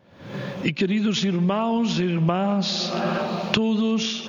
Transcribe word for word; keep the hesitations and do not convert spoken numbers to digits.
E queridos irmãos e irmãs, todos